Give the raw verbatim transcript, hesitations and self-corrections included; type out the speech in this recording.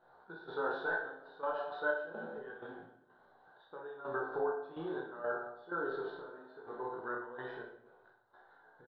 This is our second section in study number fourteen in our series of studies in the book of Revelation.